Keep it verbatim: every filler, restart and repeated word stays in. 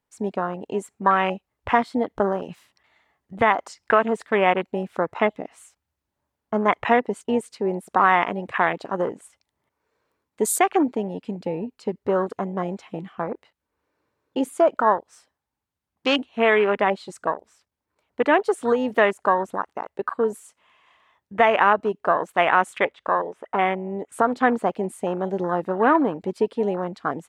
me going is my passionate belief that God has created me for a purpose, and that purpose is to inspire and encourage others. The second thing you can do to build and maintain hope is set goals. Big, hairy, audacious goals. But don't just leave those goals like that, because they are big goals, they are stretch goals, and sometimes they can seem a little overwhelming, particularly when times